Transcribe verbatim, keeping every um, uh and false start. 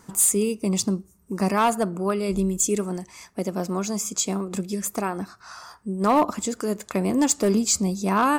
Отцы, конечно, гораздо более лимитированы в этой возможности, чем в других странах. Но хочу сказать откровенно, что лично я